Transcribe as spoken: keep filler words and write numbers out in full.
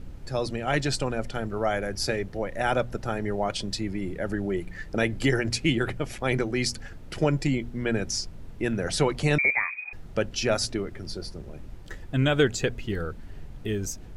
tells me I just don't have time to write, I'd say, boy, add up the time you're watching T V every week, and I guarantee you're going to find at least twenty minutes in there. So it can, but just do it consistently. Another tip here is